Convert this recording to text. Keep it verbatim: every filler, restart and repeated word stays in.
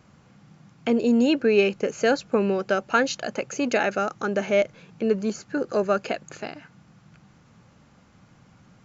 An inebriated sales promoter punched a taxi driver on the head in a dispute over cab fare.